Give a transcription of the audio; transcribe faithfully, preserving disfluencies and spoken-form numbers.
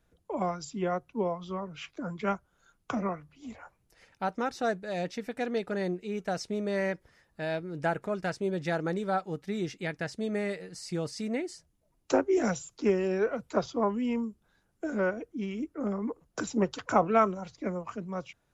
اذیت و آزار و شکنجه قرار بگیرن. اتمر صاحب، چی فکر میکنین این تصمیم در کل تصمیم جرمنی و اتریش یک تصمیم سیاسی نیست؟ طبیعی است که تصامیم این قسمی که قبلا عرض کردم خدمت